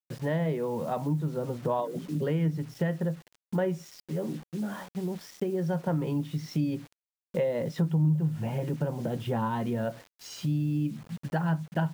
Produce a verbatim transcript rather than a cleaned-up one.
né? Eu há muitos anos dou aula de inglês, etcétera. Mas eu, eu não sei exatamente se, é, se eu tô muito velho para mudar de área, se dá, dá